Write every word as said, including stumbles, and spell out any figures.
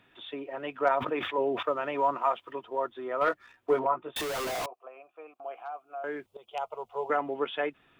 to see any gravity flow from any one hospital towards the other. We want to see a level playing field. We have now the capital programme oversight